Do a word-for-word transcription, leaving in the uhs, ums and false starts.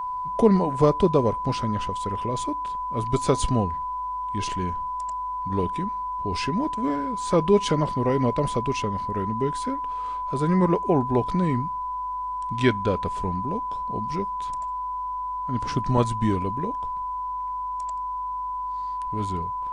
ואותו דבר, כמו שאני עכשיו צריך לעשות, אז בצד שמאל יש לי בלוקים, פה שמות ושדות שאנחנו ראינו, אותם שדות שאנחנו ראינו באקסל. אז אני אומר לו all block name, get data from block, object. אני פשוט מצביע לבלוק. וזהו.